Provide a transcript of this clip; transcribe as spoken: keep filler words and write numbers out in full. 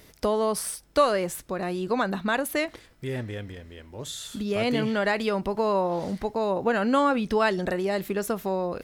todos, todes por ahí. ¿Cómo andás, Marce? Bien, bien, bien, bien. ¿Vos? Bien, Pati? En un horario un poco, un poco, bueno, no habitual en realidad. El filósofo